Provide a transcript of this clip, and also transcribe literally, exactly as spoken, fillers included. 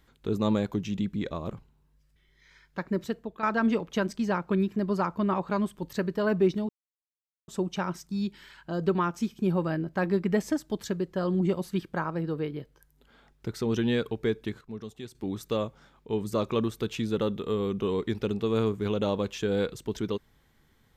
To je známé jako G D P R. Tak nepředpokládám, že občanský zákoník nebo zákon na ochranu spotřebitele běžnou součástí domácích knihoven. Tak kde se spotřebitel může o svých právech dovědět? Tak samozřejmě opět těch možností je spousta. V základu stačí zadat do internetového vyhledávače spotřebitel